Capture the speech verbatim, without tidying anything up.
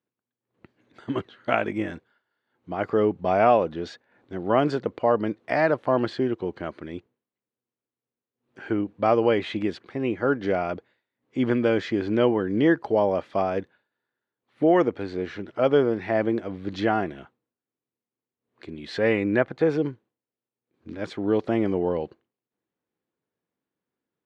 I'm going to try it again. Microbiologist that runs a department at a pharmaceutical company who, by the way, she gets penny her job even though she is nowhere near qualified for the position other than having a vagina. Can you say nepotism? That's a real thing in the world.